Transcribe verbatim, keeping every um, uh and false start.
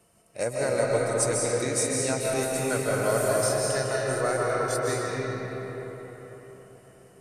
Έβγαλε από την τσέπη της μια θήκη με βελόνες και ένα κουβάρι μπροστί.